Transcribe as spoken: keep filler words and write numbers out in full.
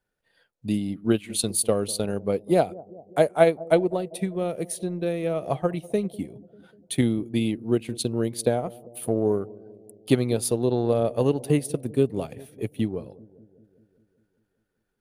the Richardson Stars Center. But yeah, I, I, I would like to uh, extend a, a hearty thank you to the Richardson rink staff for giving us a little uh, a little taste of the good life, if you will.